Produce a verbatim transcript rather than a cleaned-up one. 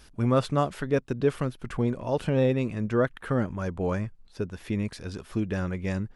"We must not forget the difference between alternating and direct current, my boy," said the Phoenix as it flew down again.